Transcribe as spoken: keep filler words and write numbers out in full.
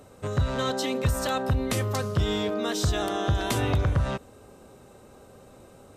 Nothing can stop me if I give my shine.